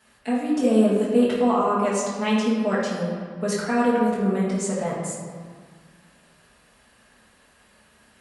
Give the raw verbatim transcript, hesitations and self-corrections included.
Every day of the fateful August nineteen fourteen was crowded with momentous events.